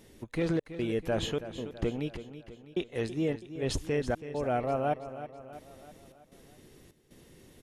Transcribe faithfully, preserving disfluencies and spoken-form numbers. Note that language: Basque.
aurkezleari eta soinu teknikari ez dien beste danbor arradak